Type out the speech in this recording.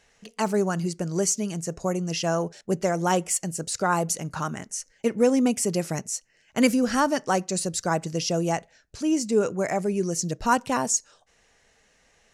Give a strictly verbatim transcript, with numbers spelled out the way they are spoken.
everyone who's been listening and supporting the show with their likes and subscribes and comments. It really makes a difference. And if you haven't liked or subscribed to the show yet, please do it wherever you listen to podcasts